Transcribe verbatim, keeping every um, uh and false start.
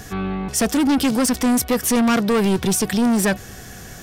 Сотрудники госавтоинспекции Мордовии пресекли незаконные